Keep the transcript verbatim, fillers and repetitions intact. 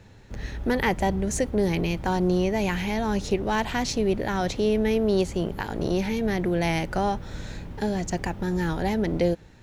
มันอาจจะรู้สึกเหนื่อยในตอนนี้แต่อยากให้ลองคิดว่าถ้าชีวิตเราที่ไม่มีสิ่งเหล่านี้ให้มาดูแลก็เอออาจจะกลับมาเหงาได้เหมือนเดิม